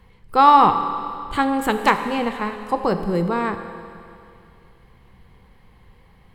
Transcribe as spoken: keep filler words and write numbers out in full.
ก็ทางสังกัดเนี่ยนะคะเขาเปิดเผยว่า